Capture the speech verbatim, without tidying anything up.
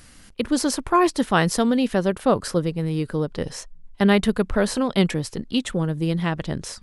It was a surprise to find so many feathered folks living in the eucalyptus, and I took a personal interest in each one of the inhabitants.